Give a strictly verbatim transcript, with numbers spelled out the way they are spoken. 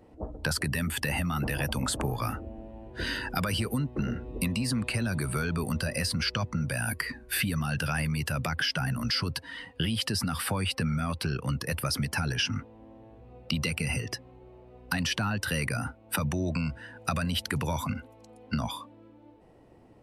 das gedämpfte Hämmern der Rettungsbohrer. Aber hier unten, in diesem Kellergewölbe unter Essen-Stoppenberg, vier mal drei Meter Backstein und Schutt, riecht es nach feuchtem Mörtel und etwas Metallischem. Die Decke hält. Ein Stahlträger, verbogen, aber nicht gebrochen. Noch.